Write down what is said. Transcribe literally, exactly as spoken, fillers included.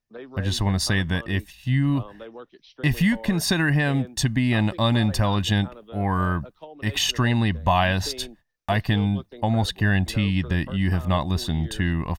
I just want to say that if you if you consider him to be an unintelligent or extremely biased, I can almost guarantee that you have not listened to a